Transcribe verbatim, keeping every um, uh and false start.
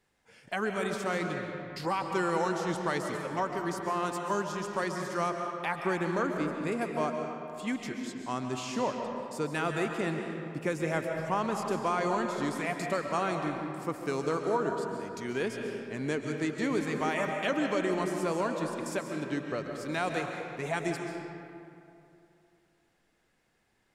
Everybody's trying to drop their orange juice prices. The market response, orange juice prices drop. Ackroyd and Murphy, they have bought futures on the short. So now they can, because they have promised to buy orange juice, they have to start buying to fulfill their orders. They do this, and then what they do is they buy everybody who wants to sell orange juice except for the Duke brothers. And now they, they have these